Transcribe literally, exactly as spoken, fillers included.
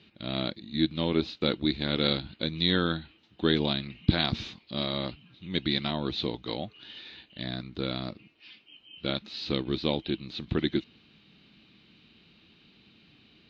uh, you'd notice that we had a, a near gray line path uh, maybe an hour or so ago, and uh, that's uh, resulted in some pretty good